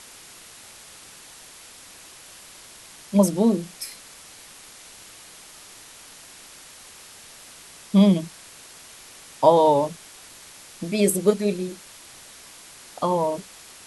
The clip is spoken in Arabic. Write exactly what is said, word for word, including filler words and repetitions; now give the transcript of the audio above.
مظبوط. مم. اه، بيسجدوا لي. اه.